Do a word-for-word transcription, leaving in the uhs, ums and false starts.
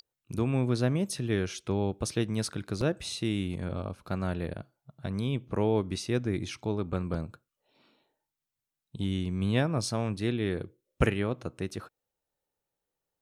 Думаю, вы заметили, что последние несколько записей э, в канале, они про беседы из школы Бэн-Бэнг. И меня на самом деле прет от этих